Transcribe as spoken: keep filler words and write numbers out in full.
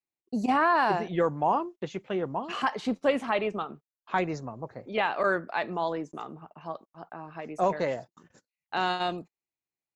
Yeah. Is it your mom? Does she play your mom? She plays Heidi's mom. Heidi's mom. Okay. Yeah, or uh, Molly's mom. Uh, Heidi's. Okay. Yeah. Um,